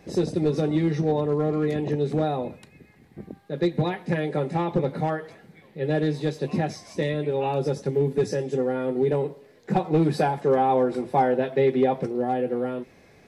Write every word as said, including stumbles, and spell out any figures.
system is unusual on a rotary engine as well. That big black tank on top of the cart, and that is just a test stand. It allows us to move this engine around. We don't cut loose after hours and fire that baby up and ride it around.